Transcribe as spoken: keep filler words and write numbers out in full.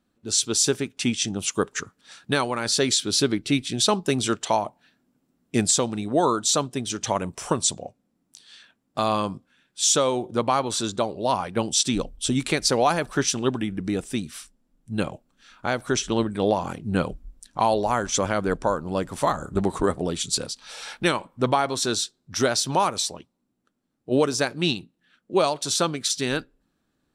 the specific teaching of Scripture. Now, when I say specific teaching, some things are taught in so many words, some things are taught in principle. Um, so the Bible says, don't lie, don't steal. So you can't say, well, I have Christian liberty to be a thief. No. I have Christian liberty to lie. No. All liars shall have their part in the lake of fire, the book of Revelation says. Now, the Bible says, dress modestly. Well, what does that mean? Well, to some extent,